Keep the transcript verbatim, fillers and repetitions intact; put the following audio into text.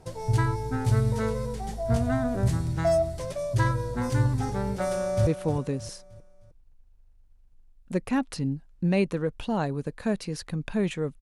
Before this, the captain made the reply with a courteous composure of